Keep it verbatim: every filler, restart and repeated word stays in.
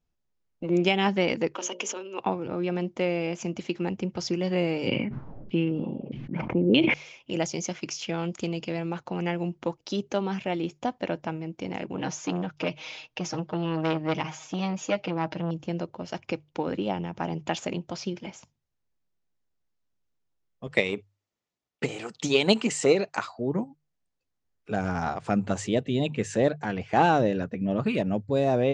llenas de, de cosas que son ob- obviamente científicamente imposibles de, de describir, y la ciencia ficción tiene que ver más con algo un poquito más realista, pero también tiene algunos signos que, que son como de, de la ciencia que va permitiendo cosas que podrían aparentar ser imposibles. Ok, pero tiene que ser, a juro, la fantasía tiene que ser alejada de la tecnología, no puede haber